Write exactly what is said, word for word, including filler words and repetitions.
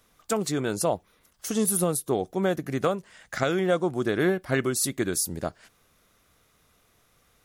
확정 지으면서 추신수 선수도 꿈에 그리던 가을 야구 무대를 밟을 수 있게 됐습니다.